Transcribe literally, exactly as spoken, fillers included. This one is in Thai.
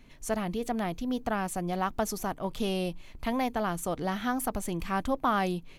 สถานที่จำหน่ายที่มีตราสัญลักษณ์ปศุสัตว์โอเคทั้งในตลาดสดและห้างสรรพสินค้าทั่วไป